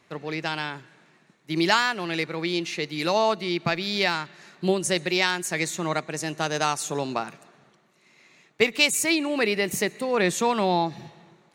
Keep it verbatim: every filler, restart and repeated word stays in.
metropolitana di Milano, nelle province di Lodi, Pavia, Monza e Brianza, che sono rappresentate da Assolombarda. Perché se i numeri del settore sono